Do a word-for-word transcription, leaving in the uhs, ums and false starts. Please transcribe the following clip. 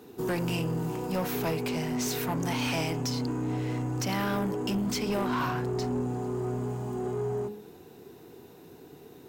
bringing your focus from the head down into your heart.